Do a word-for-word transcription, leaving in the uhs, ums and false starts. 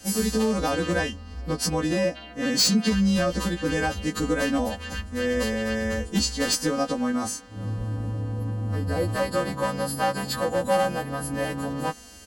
コンクリートウォールがあるぐらいのつもりで、えー、真剣にアウトクリップ狙っていくぐらいの、えー、意識が必要だと思います。はい、大体ドリコンのスタート位置ここからになりますね。